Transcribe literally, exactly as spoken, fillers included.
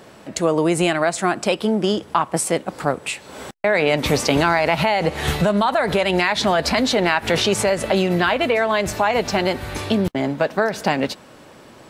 To a Louisiana restaurant taking the opposite approach. Very interesting. All right, ahead, the mother getting national attention after she says a United Airlines flight attendant in. But first, time to.